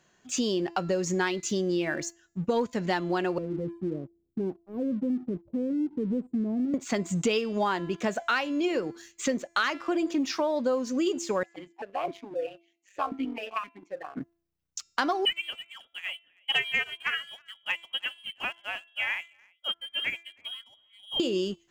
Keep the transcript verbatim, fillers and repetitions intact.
eighteen of those nineteen years, both of them went away this year. Now, I have been preparing for this moment since day one because I knew since I couldn't control those lead sources, eventually something may happen to them. I'm a